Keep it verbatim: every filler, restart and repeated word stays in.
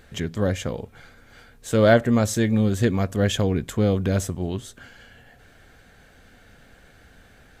your threshold. So after my signal has hit my threshold at twelve decibels,